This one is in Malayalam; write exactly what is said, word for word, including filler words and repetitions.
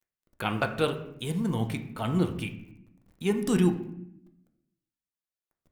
കണ്ടക്ടർ എന്നെ നോക്കി കണ്ണിറുക്കി. എന്തൊരു